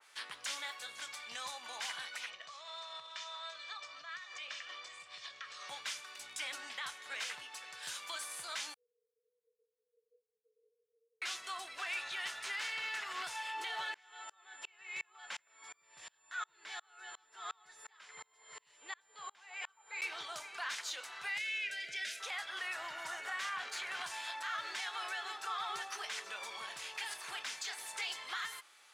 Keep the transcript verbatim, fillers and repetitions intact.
I don't have to look no more. In all of my days, I hoped and I prayed for some feel the way you do. Never, never gonna give you up. I'm never ever gonna stop. Not the way I feel about you, baby. Just can't live without you. I'm never ever gonna quit, no, 'cause quitting just ain't my